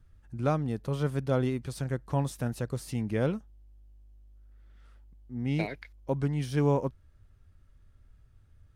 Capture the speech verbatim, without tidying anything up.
Dla mnie to, że wydali piosenkę Constance jako singiel, mi tak. obniżyło od